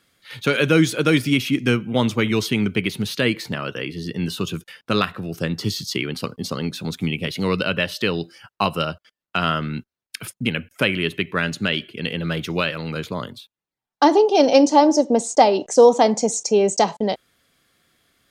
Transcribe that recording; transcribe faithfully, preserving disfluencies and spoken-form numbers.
So are those are those the issue, the ones where you're seeing the biggest mistakes nowadays? Is it in the sort of the lack of authenticity in something, in something someone's communicating, or are there still other um, you know failures big brands make in in a major way along those lines? I think in in terms of mistakes, authenticity is definitely